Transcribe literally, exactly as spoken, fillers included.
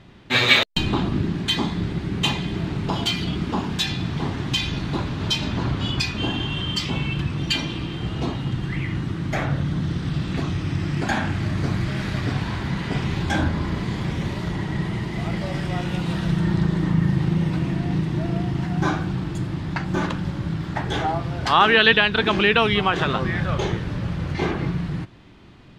हाँ भी हले डेंटर कंप्लीट हो गई माशाल्लाह।